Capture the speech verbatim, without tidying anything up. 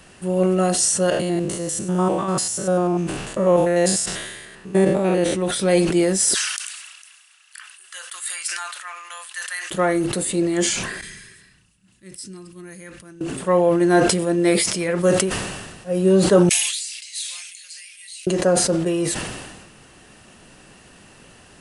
Wallace in this now as um, progress. My palette looks like this. The Too Faced Natural Love that I'm trying to finish. It's not gonna happen, probably not even next year, but it, I use the most this one because I'm using it as a base.